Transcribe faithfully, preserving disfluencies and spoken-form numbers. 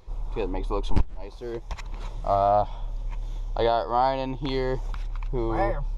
because it makes it look so much nicer. Uh, I got Ryan in here, who